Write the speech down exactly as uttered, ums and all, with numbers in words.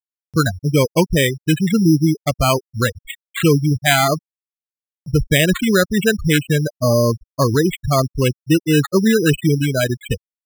for now. I go, okay, this is a movie about race. So you have the fantasy representation of a race conflict that is a real issue in the United States.